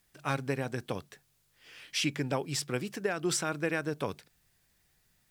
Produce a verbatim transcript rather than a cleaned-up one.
arderea de tot. Și când au isprăvit de adus arderea de tot,